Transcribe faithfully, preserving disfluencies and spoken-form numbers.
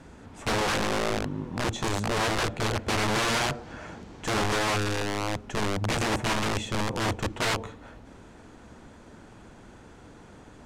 for which is like a parameter to uh, to give information or to talk